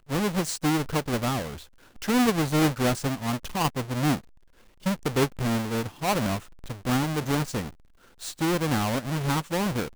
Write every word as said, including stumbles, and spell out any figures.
Let it stew a couple of hours. Turn the reserve dressing on top of the meat. Keep the bake pan lid hot enough to brown the dressing. Stew it an hour and a half longer.